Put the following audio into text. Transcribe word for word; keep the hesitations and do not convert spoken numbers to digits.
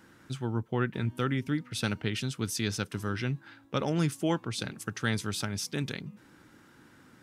were reported in thirty-three percent of patients with C S F diversion, but only four percent for transverse sinus stenting.